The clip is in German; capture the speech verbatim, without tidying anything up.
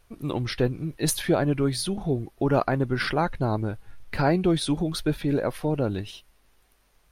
Unter Umständen ist für eine Durchsuchung oder eine Beschlagnahme kein Durchsuchungsbefehl erforderlich.